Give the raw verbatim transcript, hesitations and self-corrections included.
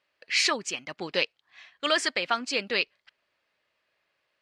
受减的部队。俄罗斯北方舰队